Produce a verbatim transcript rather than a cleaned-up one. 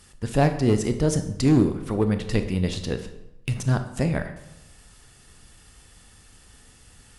The fact is, it doesn't do for women to take the initiative. It's not fair.